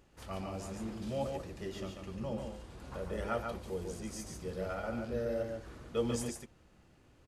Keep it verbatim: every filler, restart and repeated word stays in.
farmers need more education to know that they have to coexist together, and uh, domestic